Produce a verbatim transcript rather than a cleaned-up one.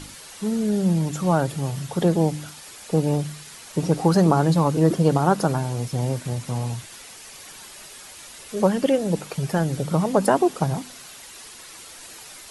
음 좋아요, 좋아요. 그리고 되게 요새 고생 많으셔 가지고 일 되게 많았잖아요, 요새. 그래서 한번 해 드리는 것도 괜찮은데 그럼 한번 짜 볼까요?